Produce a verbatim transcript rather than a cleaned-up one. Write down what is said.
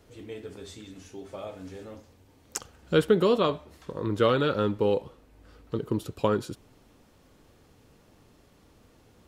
What have you made of the season so far in general? It's been good. I've, I'm enjoying it, and but when it comes to points, it's